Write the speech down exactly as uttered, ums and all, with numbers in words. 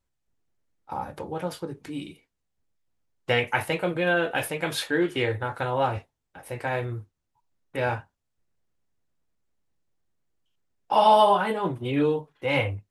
Uh, but what else would it be? Dang, I think I'm gonna, I think I'm screwed here, not gonna lie. I think I'm, yeah. Oh, I know Mew. Dang.